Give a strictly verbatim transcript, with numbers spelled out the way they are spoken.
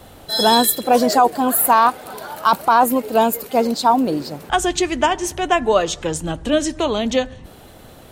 Trânsito para a gente alcançar a paz no trânsito que a gente almeja. As atividades pedagógicas na Transitolândia